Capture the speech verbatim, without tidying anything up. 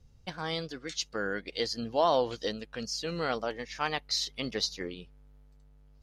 Heinz-Richburg is involved in the consumer electronics industry.